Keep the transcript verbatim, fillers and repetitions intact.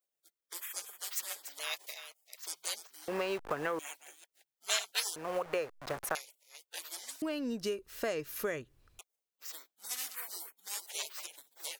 Woman kwana no de jata when je fair free